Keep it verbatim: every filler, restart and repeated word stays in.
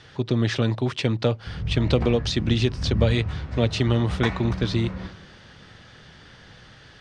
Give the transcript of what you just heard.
tu myšlenku, v čem to, v čem to bylo přiblížit třeba i mladším hemofilikům, kteří